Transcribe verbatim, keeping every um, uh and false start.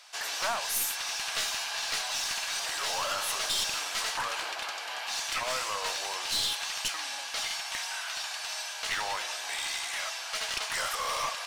Gross. Your efforts to your credit. Tyler was too weak. Join me together.